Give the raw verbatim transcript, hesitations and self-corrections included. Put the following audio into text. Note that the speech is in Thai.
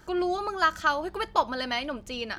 กูรู้ว่ามึงรักเขาให้กูไปตบมันเลยไหมหนุ่มจีนอะ